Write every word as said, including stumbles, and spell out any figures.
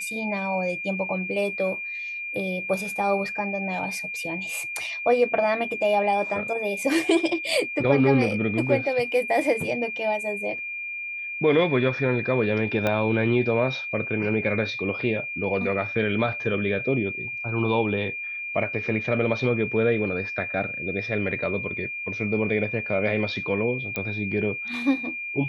oficina o de tiempo completo, eh, pues he estado buscando nuevas opciones. Oye, perdóname que te haya hablado tanto de eso. Tú No, no, no te cuéntame, tú preocupes. cuéntame qué estás haciendo, qué vas a hacer. Bueno, pues yo al fin y al cabo ya me queda un añito más para terminar mi carrera de psicología. Luego tengo que hacer el máster obligatorio, que hacer uno doble para especializarme lo máximo que pueda y bueno, destacar en lo que sea el mercado, porque por suerte, por desgracia, cada vez hay más psicólogos. Entonces, si quiero un